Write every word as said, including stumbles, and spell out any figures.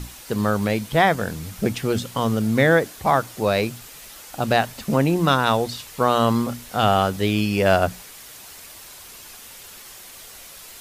the Mermaid Tavern, which was on the Merritt Parkway, about twenty miles from uh, the uh,